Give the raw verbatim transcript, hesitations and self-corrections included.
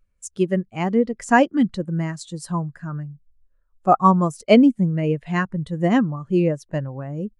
It's given added excitement to the Master's homecoming, for almost anything may have happened to them while he has been away.